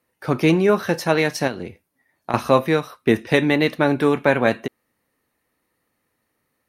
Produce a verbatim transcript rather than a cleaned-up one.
Coginwch y tagliatelle, a chofiwch bydd pum munud mewn dŵr berwedig.